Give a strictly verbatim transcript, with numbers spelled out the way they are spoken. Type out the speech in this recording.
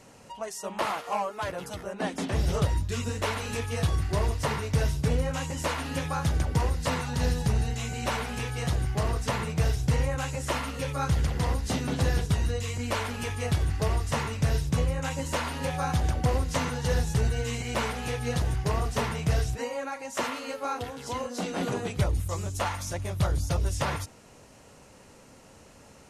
Place of mine all night until the next day. Hood. Do the ditty if you want to, because then I can see if I want to. Just do the ditty if you want to, because then I can see if I want to. Just do the ditty if you want to, because then I can see if I want to. Just do the ditty if you want to, because then I can see if I want to. Here we go from the top, second verse of the same.